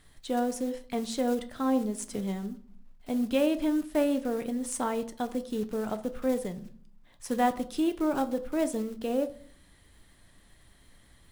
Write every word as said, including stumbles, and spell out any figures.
Joseph and showed kindness to him, and gave him favor in the sight of the keeper of the prison, so that the keeper of the prison gave